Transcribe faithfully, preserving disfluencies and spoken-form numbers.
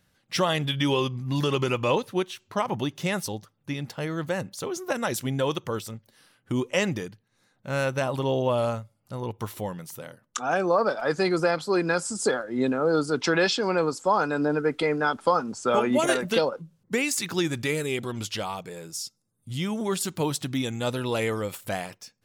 trying to do a little bit of both, which probably canceled the entire event. So isn't that nice? We know the person who ended uh, that little uh, that little performance there. I love it. I think it was absolutely necessary. You know, it was a tradition when it was fun, and then it became not fun. So but you got to kill it. Basically, the Dan Abrams job is you were supposed to be another layer of fat